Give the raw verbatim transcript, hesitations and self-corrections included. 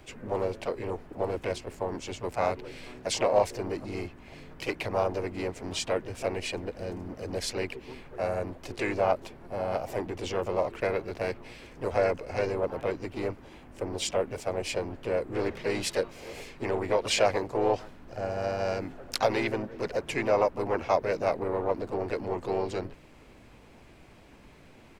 one of the, you know, one of the best performances we've had. It's not often that you take command of a game from the start to finish in, in, in this league, and to do that, uh, I think they deserve a lot of credit today. You know how, how they went about the game from the start to finish, and uh, really pleased that, you know, we got the second goal. Um, and even at two nil up, we weren't happy at that. We were wanting to go and get more goals. And